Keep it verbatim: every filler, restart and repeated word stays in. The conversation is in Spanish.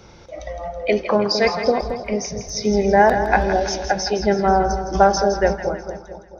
El concepto es similar a las así llamadas bases de acuerdo.